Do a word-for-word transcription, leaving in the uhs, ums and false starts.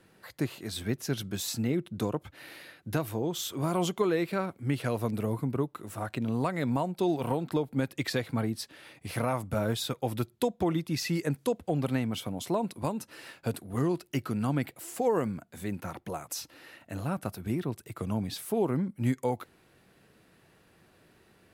Zwitsers besneeuwd dorp, Davos, waar onze collega Michael van Drogenbroek vaak in een lange mantel rondloopt met, ik zeg maar iets, Graaf Buijsen of de toppolitici en topondernemers van ons land, want het World Economic Forum vindt daar plaats. En laat dat Wereld Economisch Forum nu ook